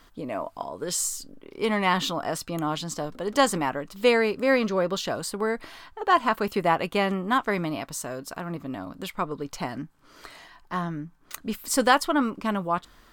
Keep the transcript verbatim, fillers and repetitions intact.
you know, all this international espionage and stuff, but it doesn't matter. It's very, very enjoyable show. So we're about halfway through that. Again, not very many episodes. I don't even know. There's probably ten. Um, so that's what I'm kind of watching.